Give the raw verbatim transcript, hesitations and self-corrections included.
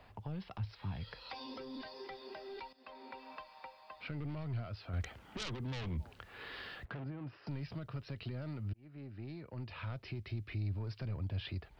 Rolf Asfalk. Schönen guten Morgen, Herr Asfalk. Ja, guten Morgen. Können Sie uns zunächst mal kurz erklären, W W W und H T T P, wo ist da der Unterschied?